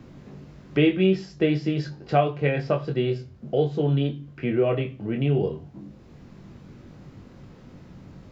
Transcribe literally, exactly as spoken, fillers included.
Baby Stacey's childcare subsidies also need periodic renewal.